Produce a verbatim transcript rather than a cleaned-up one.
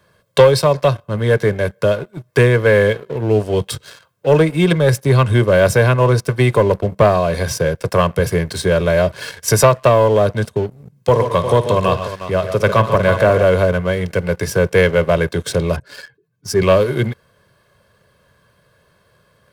toisaalta mä mietin, että T V-luvut oli ilmeisesti ihan hyvä, ja sehän oli sitten viikonlopun pääaihe se, että Trump esiintyi siellä, ja se saattaa olla, että nyt kun porukka on kotona, ja tätä kampanjaa käydään yhä enemmän internetissä ja T V-välityksellä, sillä